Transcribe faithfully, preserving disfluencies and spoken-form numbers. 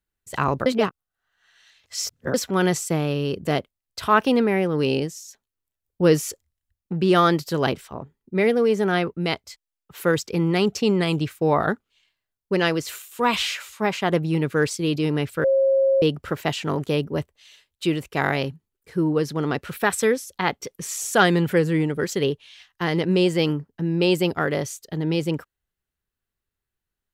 Albert. Yeah. I just want to say that talking to Mary Louise was beyond delightful. Mary Louise and I met first in nineteen ninety-four when I was fresh, fresh out of university doing my first big professional gig with Judith Garay, who was one of my professors at Simon Fraser University, an amazing, amazing artist, an amazing